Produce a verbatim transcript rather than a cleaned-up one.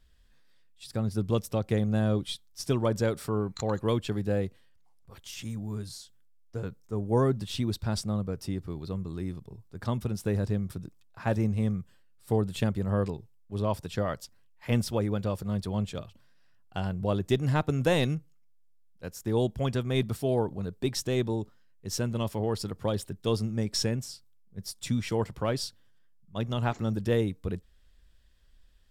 She's gone into the Bloodstock game now. She still rides out for Pádraig Roach every day. But she was... The the word that she was passing on about Tiafoe was unbelievable. The confidence they had him for the, had in him for the champion hurdle was off the charts. Hence why he went off a nine to one shot. And while it didn't happen then, that's the old point I've made before. When a big stable is sending off a horse at a price that doesn't make sense, it's too short a price. Might not happen on the day, but it